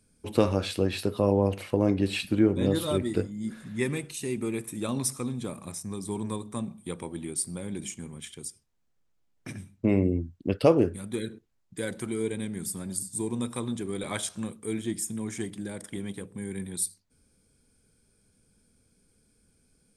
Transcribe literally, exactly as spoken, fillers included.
Yumurta haşla işte kahvaltı falan geçiştiriyorum ya Bence de abi sürekli. y- yemek şey böyle t- yalnız kalınca aslında zorundalıktan yapabiliyorsun. Ben öyle düşünüyorum açıkçası. Hmm. E tabii. Ya diğer, diğer türlü öğrenemiyorsun. Hani zorunda kalınca böyle aşkını öleceksin o şekilde artık yemek yapmayı öğreniyorsun.